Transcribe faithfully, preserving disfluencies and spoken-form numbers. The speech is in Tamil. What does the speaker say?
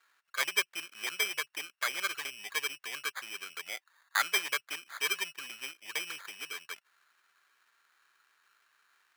கடிதத்தில் எந்த இடத்தில் பயனர்களின் முகவரி தோன்றச் செய்ய வேண்டுமோ அந்த இடத்தில் செருகும் புள்ளியை உடைமை செய்ய வேண்டும்.